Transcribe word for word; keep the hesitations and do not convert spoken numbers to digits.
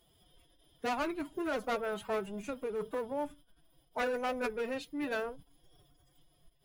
در حالی که خون از بدنش خارج میشد به دکتر گفت آیا من به بهشت میرم؟